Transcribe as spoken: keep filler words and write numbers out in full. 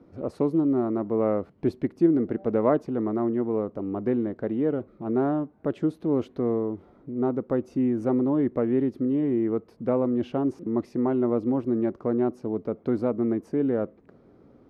осознанно, она была перспективным преподавателем, она, у нее была там модельная карьера. Она почувствовала, что надо пойти за мной и поверить мне, и вот дала мне шанс максимально, возможно, не отклоняться вот от той заданной цели, от